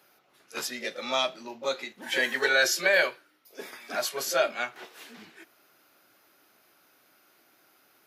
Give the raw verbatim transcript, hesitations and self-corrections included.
That's so you get the mop, the little bucket. You trying to get rid of that smell. That's what's up, man.